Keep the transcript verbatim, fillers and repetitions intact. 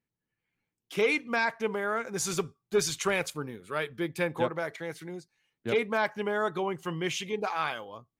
Cade McNamara, and this is a this is transfer news, right? Big Ten quarterback yep. transfer news. Yep. Cade McNamara going from Michigan to Iowa.